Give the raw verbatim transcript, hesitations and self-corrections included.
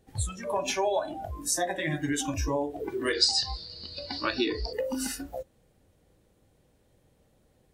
So you're controlling. The second thing you have to do is control the wrist, right here.